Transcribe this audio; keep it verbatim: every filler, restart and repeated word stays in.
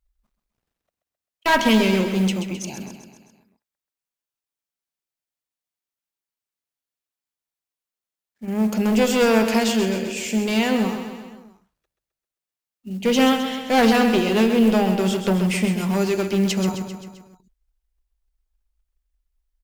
夏天也有冰球比赛吗？嗯，可能就是开始训练了。嗯，就像有点像别的运动都是冬训，然后这个冰球